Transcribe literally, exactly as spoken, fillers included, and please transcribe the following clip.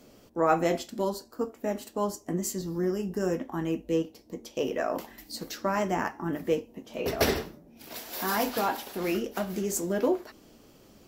raw vegetables, cooked vegetables, and this is really good on a baked potato. So try that on a baked potato. I got three of these little